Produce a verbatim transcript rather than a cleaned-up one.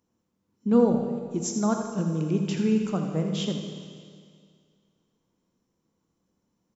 No, it's not a military convention.